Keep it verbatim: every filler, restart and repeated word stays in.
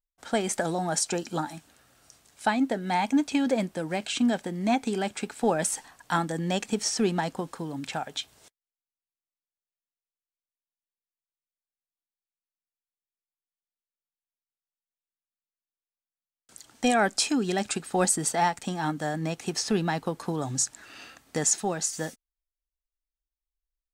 placed along a straight line. Find the magnitude and direction of the net electric force on the negative three microcoulomb charge. There are two electric forces acting on the negative three microcoulombs. This force, the